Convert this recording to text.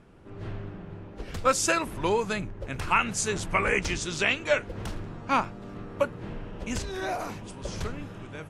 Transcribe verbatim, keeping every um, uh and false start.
The self-loathing enhances Pelagius's anger. Ah, but his eyes will shrink with every...